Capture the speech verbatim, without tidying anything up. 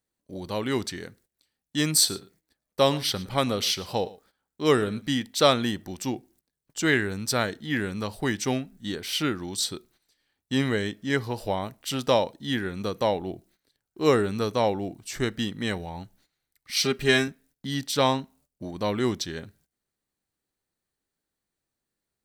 五到六节。因此，当审判的时候，恶人必站立不住，罪人在义人的会中也是如此。因为耶和华知道义人的道路，恶人的道路却必灭亡。诗篇一章五到六节。